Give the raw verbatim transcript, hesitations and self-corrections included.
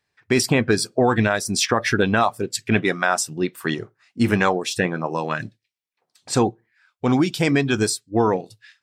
Basecamp is organized and structured enough that it's going to be a massive leap for you, even though we're staying on the low end. So when we came into this world,